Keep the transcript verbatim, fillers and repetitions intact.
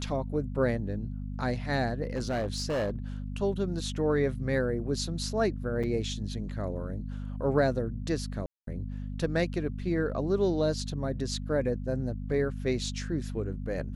talk with Brandon, I had, as I have said, told him the story of Mary with some slight variations in coloring, or rather discoloring, to make it appear a little less to my discredit than the barefaced truth would have been.